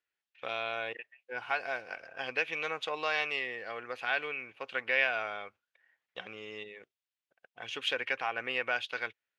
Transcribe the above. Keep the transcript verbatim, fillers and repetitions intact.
ف ح أهدافي إن أنا إن شاء الله يعني أو اللي باسعى له إن الفترة الجاية يعني هاشوف شركات عالمية بقى أشتغل